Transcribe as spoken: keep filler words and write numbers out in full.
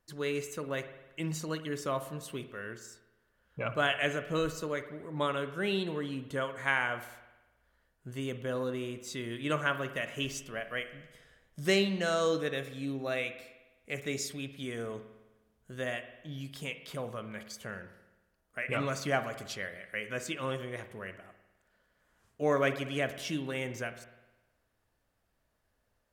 ways to like insulate yourself from sweepers. Yeah. But as opposed to like mono green where you don't have the ability to, you don't have like that haste threat, right? They know that if you like, if they sweep you, that you can't kill them next turn, right? Yeah. Unless you have like a chariot, right? That's the only thing they have to worry about. Or like if you have two lands up,